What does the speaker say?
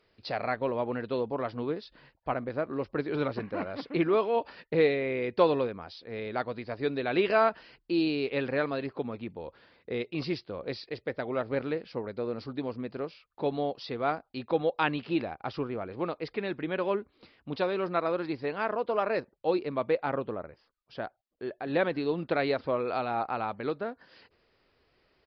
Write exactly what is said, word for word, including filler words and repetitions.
Charraco lo va a poner todo por las nubes. Para empezar, los precios de las entradas. Y luego, eh, todo lo demás. Eh, la cotización de la Liga y el Real Madrid como equipo. Eh, insisto, es espectacular verle, sobre todo en los últimos metros, cómo se va y cómo aniquila a sus rivales. Bueno, es que en el primer gol, muchas veces los narradores dicen, ha roto la red. Hoy Mbappé ha roto la red. O sea, le ha metido un trayazo a la, a la pelota